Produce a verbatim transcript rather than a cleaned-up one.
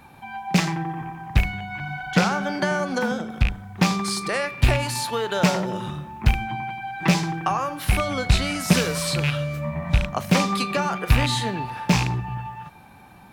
Driving down the staircase with a arm full of Jesus. I think you got a vision.